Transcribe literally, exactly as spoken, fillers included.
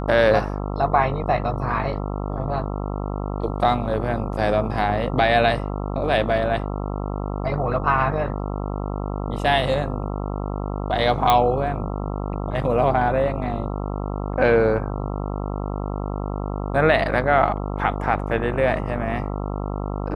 เออแล้วแล้วใบนี่ใส่ตอนท้ายใช่ไหมเพื่อนถูกต้องเลยเพื่อนใส่ตอนท้ายใบอะไรต้องใส่ใบอะไรใบโหระพาเพื่อนไม่ใช่เพื่อนใบกะเพราเพื่อนใบโหระพาได้ยังไงเออนั่นแหละแล้วก็ผัดผัดไปเรื่อยๆใช่ไหม